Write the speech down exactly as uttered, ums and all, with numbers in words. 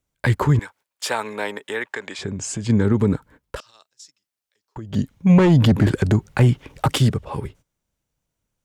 ꯑꯩꯈꯣꯏꯅ ꯆꯥꯡ ꯅꯥꯏꯅ ꯑꯦꯌꯔ ꯀꯟꯗꯤꯁꯟ ꯁꯤꯖꯤꯟꯅꯔꯨꯕꯅ ꯊꯥ ꯑꯁꯤꯒꯤ ꯑꯩꯈꯣꯏꯒꯤ ꯃꯩꯒꯤ ꯕꯤꯜ ꯑꯗꯨ ꯑꯩ ꯑꯀꯤꯕ ꯐꯥꯎꯏ꯫